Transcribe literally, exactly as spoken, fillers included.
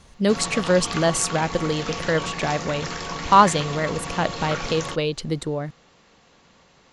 Noakes traversed less rapidly the curved driveway, pausing where it was cut by a paved way to the door.